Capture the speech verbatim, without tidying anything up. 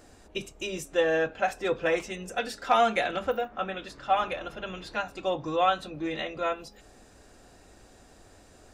it is the plasteel platings. I just can't get enough of them. I mean, I just can't get enough of them. I'm just going to have to go grind some green engrams.